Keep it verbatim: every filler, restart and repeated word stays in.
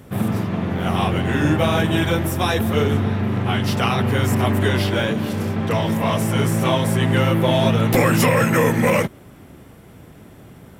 Wir haben über jeden Zweifel ein starkes Kampfgeschlecht. Doch was ist aus ihm geworden? Bei seinem Mann.